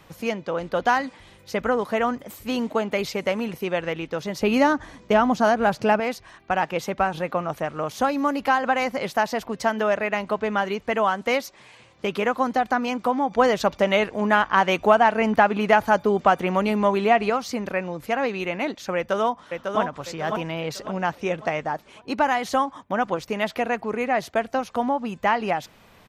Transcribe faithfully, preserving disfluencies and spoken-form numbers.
por ciento. En total se produjeron cincuenta y siete mil ciberdelitos. Enseguida te vamos a dar las claves para que sepas reconocerlos. Soy Mónica Álvarez, estás escuchando Herrera en COPE Madrid, pero antes te quiero contar también cómo puedes obtener una adecuada rentabilidad a tu patrimonio inmobiliario sin renunciar a vivir en él, sobre todo, sobre todo bueno, pues si ya tienes una cierta edad. Y para eso, bueno, pues tienes que recurrir a expertos como Vitalias.